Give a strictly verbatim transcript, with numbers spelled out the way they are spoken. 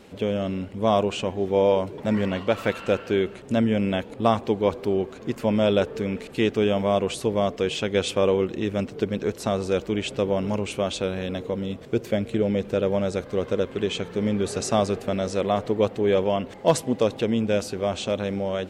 Egy olyan város, ahova nem jönnek befektetők, nem jönnek látogatók. Itt van mellettünk két olyan város, Szováta és Segesvár, ahol évente több mint ötszázezer turista van. Marosvásárhelynek, ami ötven kilométerre van ezektől a településektől, mindössze százötvenezer látogatója van. Azt mutatja mindez, hogy Vásárhely ma egy